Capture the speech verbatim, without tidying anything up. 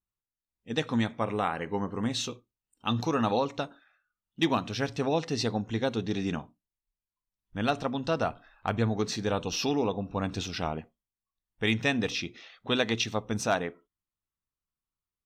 Ed eccomi a parlare, come promesso, ancora una volta, di quanto certe volte sia complicato dire di no. Nell'altra puntata abbiamo considerato solo la componente sociale. Per intenderci, quella che ci fa pensare